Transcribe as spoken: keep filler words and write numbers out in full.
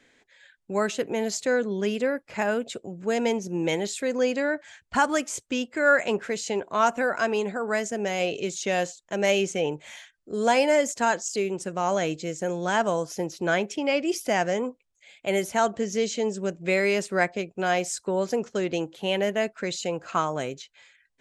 worship minister, leader, coach, women's ministry leader, public speaker, and Christian author. I mean, her resume is just amazing. Lena has taught students of all ages and levels since nineteen eighty-seven and has held positions with various recognized schools, including Canada Christian College.